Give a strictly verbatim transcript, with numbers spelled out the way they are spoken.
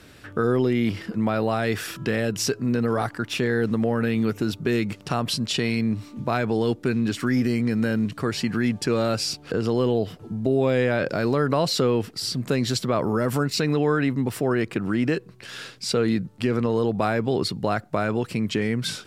early in my life, Dad sitting in a rocker chair in the morning with his big Thompson Chain Bible open, just reading. And then, of course, he'd read to us. As a little boy, I, I learned also some things just about reverencing the Word even before he could read it. So you'd given a little Bible. It was a black Bible, King James.